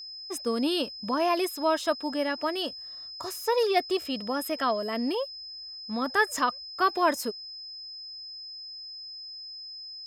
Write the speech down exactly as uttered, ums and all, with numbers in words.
S Dhoni बयालिस वर्ष पुगेर पनि कसरी यति फिट बसेका होलान् नि? म त छक्क पर्छु।